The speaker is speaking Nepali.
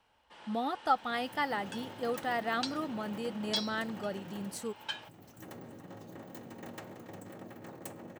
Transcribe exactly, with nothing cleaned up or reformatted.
म तपाईँका लागि एउटा राम्रो मन्दिर निर्माण गरिदिन्छु।